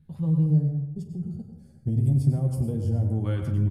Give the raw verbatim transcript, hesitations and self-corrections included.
toch wel weer bespoedigen. Wil je de ins en outs van deze zaak wil weten, die